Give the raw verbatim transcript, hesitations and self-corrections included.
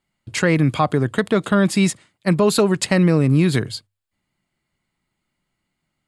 trade in popular cryptocurrencies, and boasts over ten million users.